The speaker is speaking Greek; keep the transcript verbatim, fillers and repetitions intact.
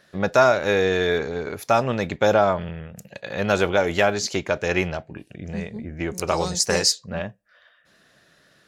Μετά ε, φτάνουν εκεί πέρα ένα ζευγάρι, ο Γιάννης και η Κατερίνα, που είναι mm-hmm. οι δύο πρωταγωνιστές. Ναι.